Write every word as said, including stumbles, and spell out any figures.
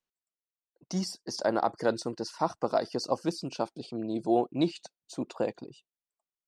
Dies ist einer Abgrenzung des Fachbereiches auf wissenschaftlichem Niveau nicht zuträglich.